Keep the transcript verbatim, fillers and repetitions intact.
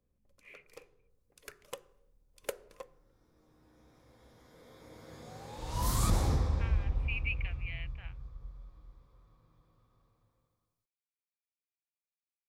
CD का भी आया था।